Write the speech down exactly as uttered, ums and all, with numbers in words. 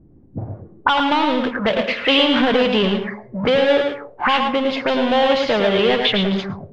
Among the extreme Haredim, there have been some more severe reactions.